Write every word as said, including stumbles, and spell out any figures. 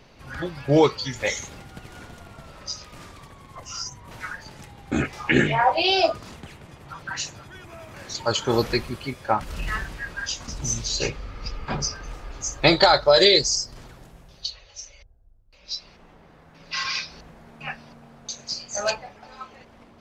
Bugou aqui, velho. Acho que eu vou ter que quicar. Não sei. Vem cá, Clarice.